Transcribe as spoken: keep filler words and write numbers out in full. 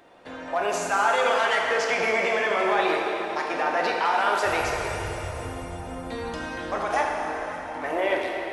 और इन सारे महान एक्टर्स की डीवीडी मैंने मंगवा ली है ताकि दादाजी आराम से देख सके। और पता है मैंने